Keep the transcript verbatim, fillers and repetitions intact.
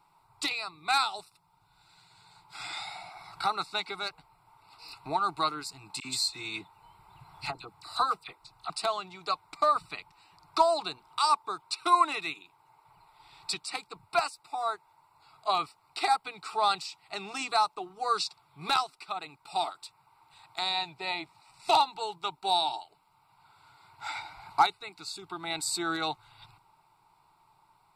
damn mouth. Come to think of it, Warner Brothers in D C had the perfect, I'm telling you, the perfect golden opportunity to take the best part of Cap'n Crunch and leave out the worst mouth-cutting part. And they fumbled the ball. I think the Superman cereal